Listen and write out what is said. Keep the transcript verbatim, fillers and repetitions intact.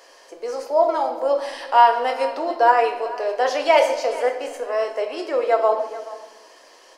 Безусловно, он был а, на виду, да, и вот даже я сейчас, записывая это видео, я волнуюсь.